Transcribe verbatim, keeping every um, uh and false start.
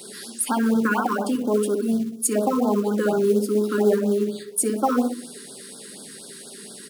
才能达到帝国主义，解放我们的民族和人民，解放